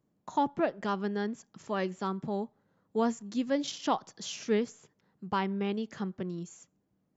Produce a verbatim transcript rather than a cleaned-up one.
corporate governance for example was given short shrifts by many companies